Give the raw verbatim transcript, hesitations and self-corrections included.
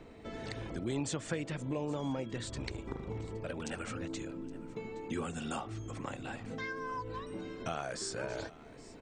The winds of fate have blown on my destiny, but I will never forget you. You are the love of my life. Ah, sir.